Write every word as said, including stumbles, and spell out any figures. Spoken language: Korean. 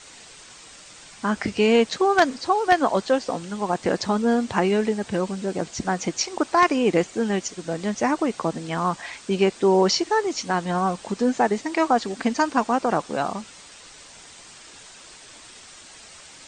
아, 그게 처음엔, 처음에는 어쩔 수 없는 것 같아요. 저는 바이올린을 배워본 적이 없지만 제 친구 딸이 레슨을 지금 몇 년째 하고 있거든요. 이게 또 시간이 지나면 굳은 살이 생겨가지고 괜찮다고 하더라고요.